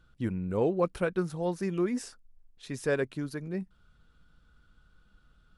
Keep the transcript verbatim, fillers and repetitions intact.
You know what threatens Halsey, Louise? She said accusingly.